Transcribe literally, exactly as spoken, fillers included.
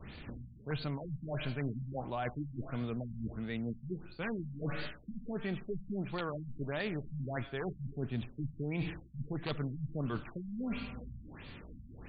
There's some old-fashioned things you don't like. We do some of the most inconvenient. So anyway, Corinthians fifteen is where we're at today. You'll see right there, Corinthians fifteen. Pick up in verse number twenty.